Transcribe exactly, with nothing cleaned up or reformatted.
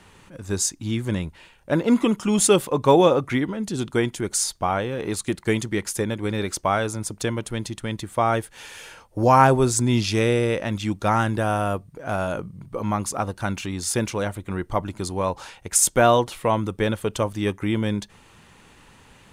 this evening. An inconclusive AGOA agreement, is it going to expire? Is it going to be extended when it expires in September twenty twenty-five? Why was Niger and Uganda, uh, amongst other countries, Central African Republic as well, expelled from the benefit of the agreement?